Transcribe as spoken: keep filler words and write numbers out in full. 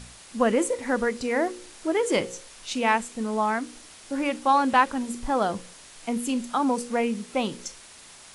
"What is it, Herbert dear? What is it?" she asked in alarm, for he had fallen back on his pillow, and seemed almost ready to faint.